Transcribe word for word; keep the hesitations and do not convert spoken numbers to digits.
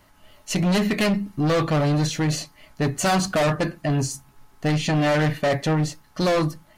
Significant local industries, the town's carpet and stationery factories, closed